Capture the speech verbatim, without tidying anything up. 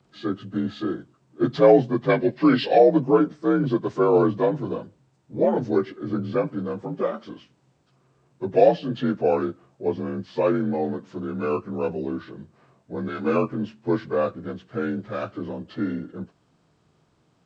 six B C. It tells the temple priests all the great things that the Pharaoh has done for them, one of which is exempting them from taxes. The Boston Tea Party was an inciting moment for the American Revolution, when the Americans pushed back against paying taxes on tea